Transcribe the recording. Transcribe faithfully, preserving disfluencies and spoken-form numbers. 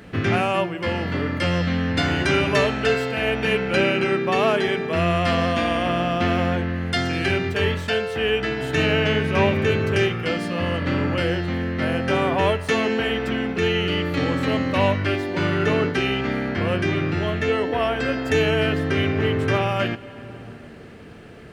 How we've overcome, we will understand it better by and by. Temptation's hidden snares often take us unawares, and our hearts are made to bleed for some thoughtless word or deed. But we wonder why the test when we tried.